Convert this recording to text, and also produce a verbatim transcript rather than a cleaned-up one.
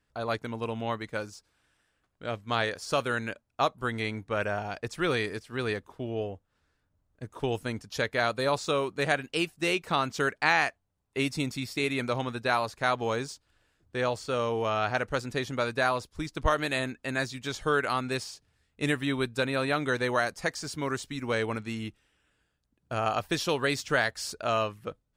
I like them a little more because of my Southern upbringing, but uh, it's really it's really a cool a cool thing to check out. They also they had an Eighth Day concert at A T and T Stadium, the home of the Dallas Cowboys. They also uh, had a presentation by the Dallas Police Department, and, and as you just heard on this interview with Danielle Younger, they were at Texas Motor Speedway, one of the uh, official racetracks of